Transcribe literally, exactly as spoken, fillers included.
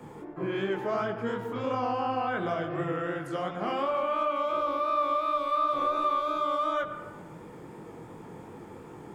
If I could fly like birds on high,